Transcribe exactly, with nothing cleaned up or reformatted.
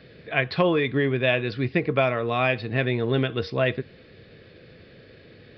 I totally agree with that. As we think about our lives and having a limitless life,